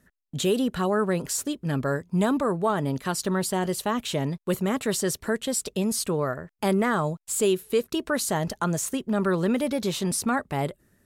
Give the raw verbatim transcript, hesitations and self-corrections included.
J D Power ranks Sleep Number number one in customer satisfaction with mattresses purchased in-store. And now, save fifty percent on the Sleep Number Limited Edition Smart Bed,